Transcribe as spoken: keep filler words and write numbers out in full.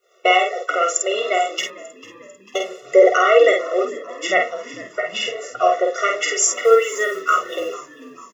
span across mainland and the island would attract fractions of the country's tourism outlet.